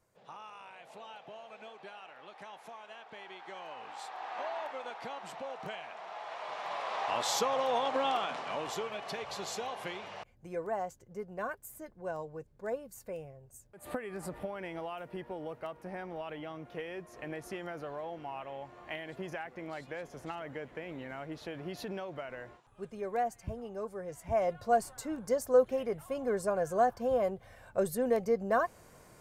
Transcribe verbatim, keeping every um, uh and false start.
High fly ball and no doubter. Look how far that baby goes. Over the Cubs bullpen. A solo home run. Ozuna takes a selfie. The arrest did not sit well with Braves fans. It's pretty disappointing. A lot of people look up to him, a lot of young kids, and they see him as a role model. And if he's acting like this, it's not a good thing, you know. He should, he should know better. With the arrest hanging over his head, plus two dislocated fingers on his left hand, Ozuna did not